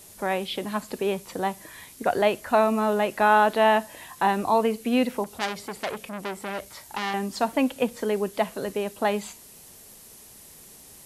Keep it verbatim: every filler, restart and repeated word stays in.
Inspiration has to be Italy. You've got Lake Como, Lake Garda, um, all these beautiful places that you can visit. Um, so I think Italy would definitely be a place